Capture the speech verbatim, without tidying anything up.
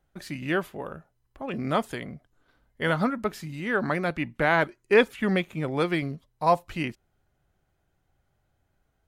bucks a year for? Probably nothing. And a hundred bucks a year might not be bad if you're making a living off P H D.